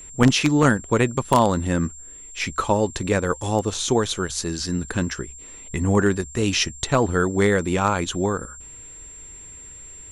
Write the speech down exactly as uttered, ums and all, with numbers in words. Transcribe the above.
When she learnt what had befallen him, she called together all the sorceresses in the country, in order that they should tell her where the eyes were.